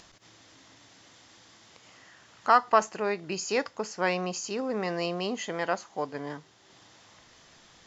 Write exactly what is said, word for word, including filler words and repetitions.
как построить беседку своими силами наименьшими расходами